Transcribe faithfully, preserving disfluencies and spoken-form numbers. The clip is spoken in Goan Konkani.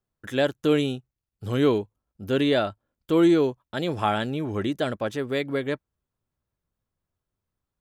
म्हटल्यार तळीं, न्हंयो, दर्या, तळयो आनी व्हाळांनी व्हडीं ताणपाचे वेगवेगळे